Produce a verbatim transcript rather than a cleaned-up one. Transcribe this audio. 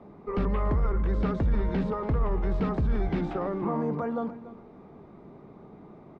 Volverme a ver, quizás sí, quizás no, quizás sí, quizás no. Mami, perdón.